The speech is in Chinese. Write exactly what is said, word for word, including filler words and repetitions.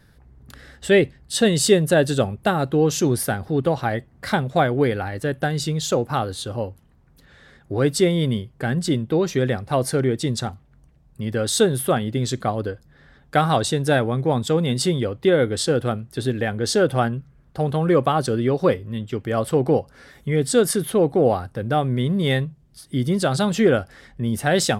所以趁现在这种大多数散户都还看坏未来，在担心受怕的时候，我会建议你赶紧多学两套策略进场，你的胜算一定是高的。刚好现在玩股网周年庆有第二个社团，就是两个社团通通六八折的优惠，那你就不要错过，因为这次错过啊，等到明年已经涨上去了，你才想